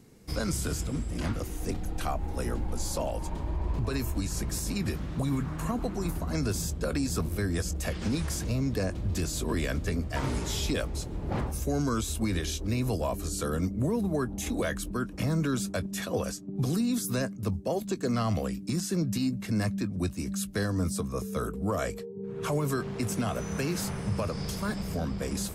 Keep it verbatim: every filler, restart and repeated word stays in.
then system, and a thick top layer of basalt. But if we succeeded, we would probably find the studies of various techniques aimed at disorienting enemy ships. Former Swedish naval officer and World War Two expert Anders Atellis believes that the Baltic anomaly is indeed connected with the experiments of the Third Reich. However, it's not a base, but a platform base